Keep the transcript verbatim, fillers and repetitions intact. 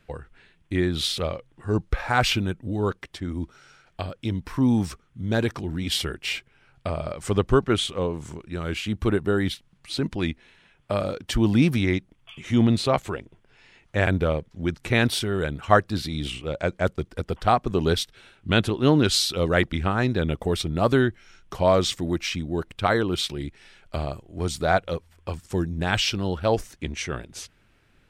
for is uh, her passionate work to uh, improve medical research uh, for the purpose of, you know, as she put it very simply, uh, to alleviate human suffering. And uh, with cancer and heart disease uh, at, at the at the top of the list, mental illness uh, right behind, and of course another cause for which she worked tirelessly uh, was that of, of for national health insurance.